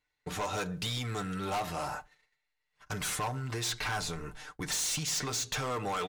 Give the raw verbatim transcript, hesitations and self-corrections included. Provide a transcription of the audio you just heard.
for her demon lover. And from this chasm, with ceaseless turmoil,